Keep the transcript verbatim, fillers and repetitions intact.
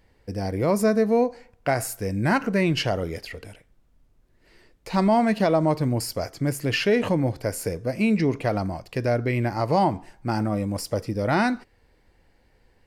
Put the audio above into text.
به دریا زده و قصد نقد این شرایط رو داره. تمام کلمات مثبت مثل شیخ و محتسب و این جور کلمات که در بین عوام معنای مثبتی دارن